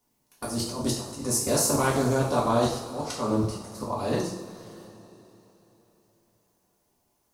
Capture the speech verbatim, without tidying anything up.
Also ich glaube, ich habe die das erste Mal gehört, da war ich auch schon 'n Tick zu alt.